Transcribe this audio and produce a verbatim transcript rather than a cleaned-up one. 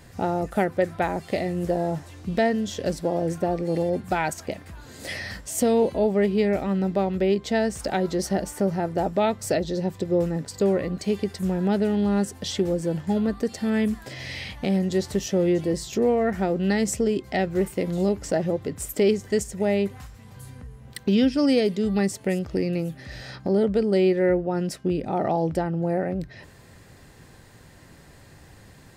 uh, carpet back and the bench, as well as that little basket. So over here on the Bombay chest, I just ha still have that box. I just have to go next door and take it to my mother-in-law's. She wasn't home at the time. And just to show you this drawer, how nicely everything looks. I hope it stays this way. Usually I do my spring cleaning a little bit later once we are all done wearing.